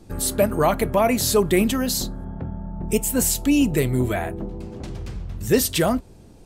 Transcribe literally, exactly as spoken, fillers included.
Spent rocket bodies so dangerous? It's the speed they move at. This junk